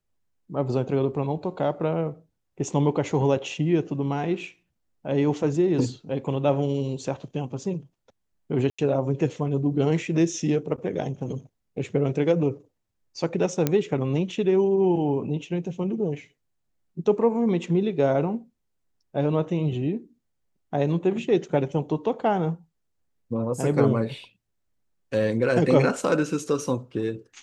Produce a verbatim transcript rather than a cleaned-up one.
avisar o entregador para não tocar, pra... porque senão meu cachorro latia e tudo mais. Aí eu fazia isso. Aí quando dava um certo tempo assim, eu já tirava o interfone do gancho e descia para pegar, entendeu? Pra esperar o entregador. Só que dessa vez, cara, eu nem tirei o, nem tirei o interfone do gancho. Então provavelmente me ligaram, aí eu não atendi, aí não teve jeito, o cara tentou tocar, né? Nossa, Aí, cara, bom, mas é, engra- é até cara, engraçado essa situação, porque